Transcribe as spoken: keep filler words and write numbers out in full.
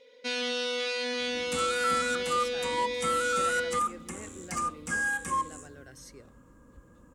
Per agrair-li la valoració.